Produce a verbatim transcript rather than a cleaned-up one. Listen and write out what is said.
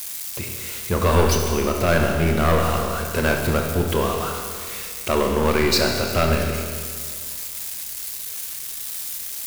jonka housut olivat aina niin alhaalla, että näyttivät putoavan. Talon nuori isäntä Taneli.